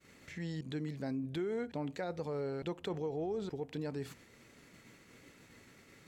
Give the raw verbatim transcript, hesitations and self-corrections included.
Puis deux mille vingt-deux, dans le cadre d'Octobre Rose, pour obtenir des fonds